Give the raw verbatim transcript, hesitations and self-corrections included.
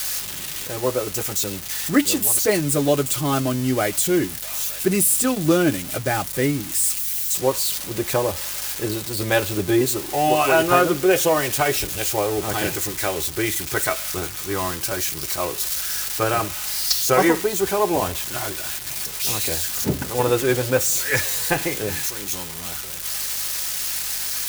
Uh, what about the difference in... Richard you know, spends a lot of time on U A two, but he's still learning about bees. What's with the colour? Is it, does it matter to the bees? Oh, what, uh, no, the, that's orientation. That's why they're all painted okay. different colours. The bees can pick up the, the orientation of the colours. But, um... So I thought bees were colourblind. No, no. Okay. One of those urban myths. yeah.